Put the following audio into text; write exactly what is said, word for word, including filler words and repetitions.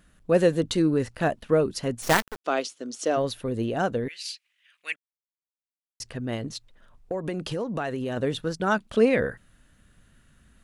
Whether the two with cut throats had sacrificed themselves for the others when commenced, or been killed by the others, was not clear.